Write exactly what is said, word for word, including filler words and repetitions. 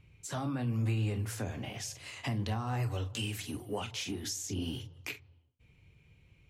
Summon me in Furnace, and I will give you what you seek.